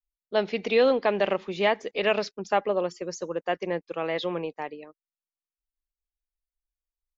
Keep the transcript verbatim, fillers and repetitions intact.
L'amfitrió d'un camp de refugiats era responsable de la seva seguretat i naturalesa humanitària.